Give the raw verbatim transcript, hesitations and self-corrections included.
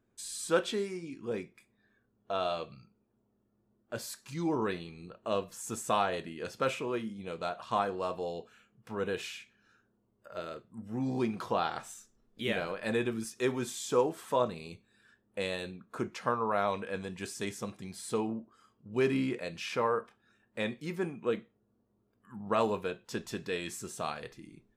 such a, like, um, a skewering of society, especially, you know, that high-level British uh, ruling class. Yeah. You know, and it was it was so funny and could turn around and then just say something so witty and sharp and even, like, relevant to today's society.